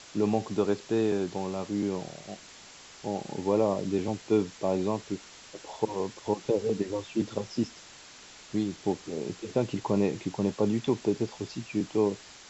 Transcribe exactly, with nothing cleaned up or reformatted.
le manque de respect dans la rue. En, en- voilà, des gens peuvent, par exemple, pro- proférer des insultes racistes. Oui, pour euh, quelqu'un qui ne connaît, qui connaît pas du tout. Peut-être aussi tu peux.